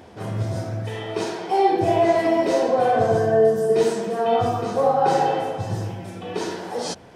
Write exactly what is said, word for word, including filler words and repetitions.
And there was this young boy.